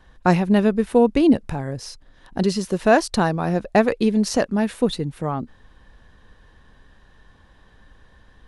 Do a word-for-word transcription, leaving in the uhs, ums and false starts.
I have never before been at Paris, and it is the first time I have ever even set my foot in France.